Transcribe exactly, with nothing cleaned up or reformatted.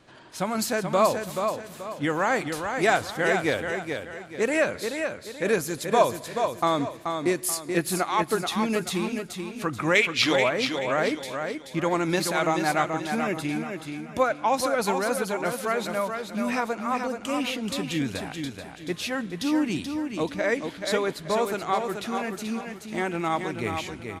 Someone said Someone both. Said both. You're right. You're right. Yes, very yes, good. Very good. It is. It is. It is. It's it both. Is. It's both. Um, um, it's um, it's an opportunity, it's an opportunity for great for joy, joy, right? Right. You don't want to miss out on that opportunity. On that opportunity. But also, but as a also resident as a of Fresno, Fresno, you have an you obligation, have an obligation to do that. To do that. It's your it's duty. Your duty. Okay? okay. So it's both so an, it's opportunity an opportunity and an obligation. And an obligation.